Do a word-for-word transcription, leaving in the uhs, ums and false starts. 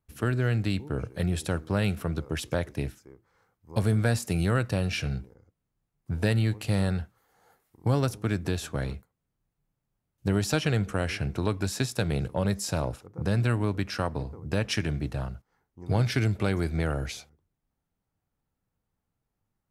further and deeper, and you start playing from the perspective of investing your attention, then you can, well, let's put it this way. There is such an impression to look the system in on itself, then there will be trouble. That shouldn't be done. One shouldn't play with mirrors.